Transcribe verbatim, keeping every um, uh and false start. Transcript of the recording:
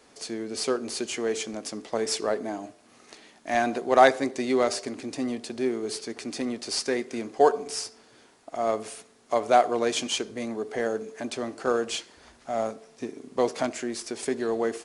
to the certain situation that's in place right now. And what I think the U S can continue to do is to continue to state the importance of, of that relationship being repaired and to encourage uh, the, both countries to figure a way